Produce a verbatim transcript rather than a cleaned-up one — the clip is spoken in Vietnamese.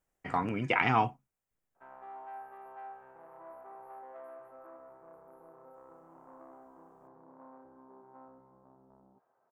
Còn Nguyễn Trãi không?